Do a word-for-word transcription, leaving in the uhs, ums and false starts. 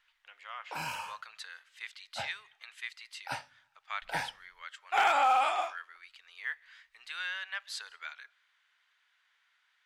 And I'm Josh. Welcome to fifty-two and fifty-two, a podcast where we watch one movie for every week in the year and do an episode about it.